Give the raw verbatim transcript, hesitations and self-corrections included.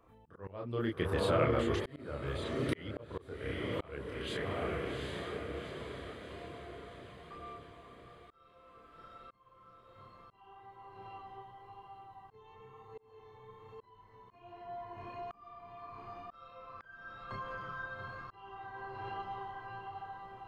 rogándole que cesara las hostilidades que iba a proceder a rendirse.